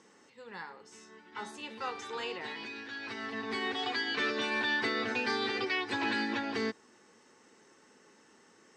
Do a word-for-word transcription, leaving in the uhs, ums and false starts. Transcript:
Who knows? I'll see you folks later.